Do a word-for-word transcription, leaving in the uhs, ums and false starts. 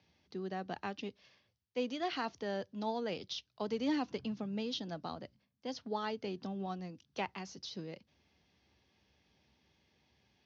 do that, but actually they didn't have the knowledge or they didn't have the information about it. That's why they don't want to get access to it.